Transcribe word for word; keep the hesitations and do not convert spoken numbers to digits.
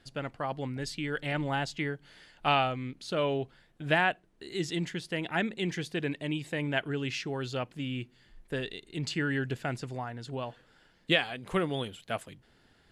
has been a problem this year and last year. Um, so that is interesting. I'm interested in anything that really shores up the the interior defensive line as well. Yeah, and Quinton Williams was definitely